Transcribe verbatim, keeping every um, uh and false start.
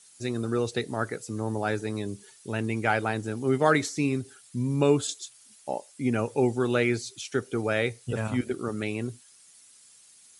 in the real estate market, some normalizing in lending guidelines. And we've already seen most, you know, overlays stripped away, the yeah. few that remain.